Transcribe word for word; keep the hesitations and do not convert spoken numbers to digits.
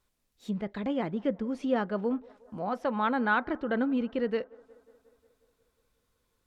இந்த கடை அதிக தூசியாகவும் மோசமான நாற்றத்துடனும் இருக்கிறது.